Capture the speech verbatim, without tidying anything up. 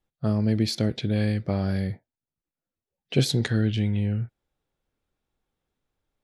I'll maybe start today by just encouraging you